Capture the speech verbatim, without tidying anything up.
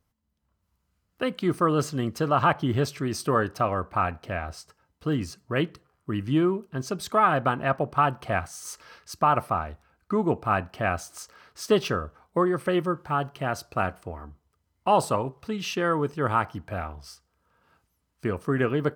Thank you for listening to the Hockey History Storyteller podcast. Please rate, review, and subscribe on Apple Podcasts, Spotify, Google Podcasts, Stitcher, or your favorite podcast platform. Also, please share with your hockey pals. Feel free to leave a